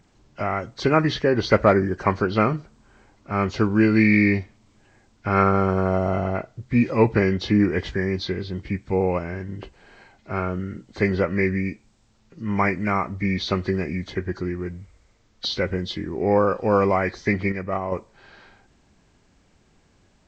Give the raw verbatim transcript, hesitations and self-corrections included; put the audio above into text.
uh, to not be scared to step out of your comfort zone, um, to really uh, be open to experiences and people and um, things that maybe might not be something that you typically would step into, or or like thinking about